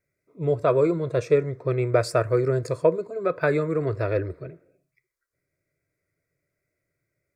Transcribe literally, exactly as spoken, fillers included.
محتوایی رو منتشر میکنیم، بسترهایی رو انتخاب میکنیم و پیامی رو منتقل میکنیم.